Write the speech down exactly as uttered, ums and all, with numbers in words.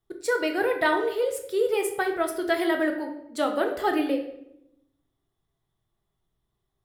ଉଚ୍ଚ ବେଗର downhill ski race ପାଇଁ ପ୍ରସ୍ତୁତ ହେଲା ବେଳକୁ ଜଗନ୍ ଥରିଲେ।